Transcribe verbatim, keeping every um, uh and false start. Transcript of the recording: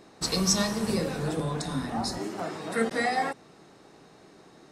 inside the vehicle at all times. Prepare